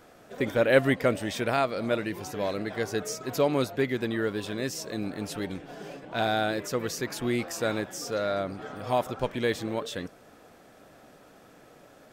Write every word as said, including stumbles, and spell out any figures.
I think that every country should have a Melodifestivalen because it's it's almost bigger than Eurovision is in, in Sweden. Uh, it's over six weeks and it's um, half the population watching.